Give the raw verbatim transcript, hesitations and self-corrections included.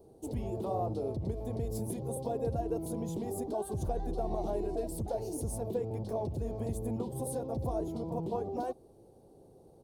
Spirale. Mit dem Mädchen sieht es bei der leider ziemlich mäßig aus und schreib dir da mal eine. Denkst du gleich, ist es ein Fake-Account? Lebe ich den Luxus, ja dann fahr ich mit paar Leuten ein.